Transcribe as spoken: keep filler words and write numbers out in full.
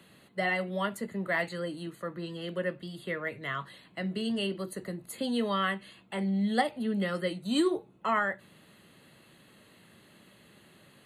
that I want to congratulate you for being able to be here right now and being able to continue on and let you know that you are